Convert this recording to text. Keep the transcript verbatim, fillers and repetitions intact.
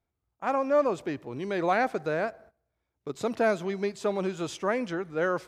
I don't know those people, and you may laugh at that, but sometimes we meet someone who's a stranger, they're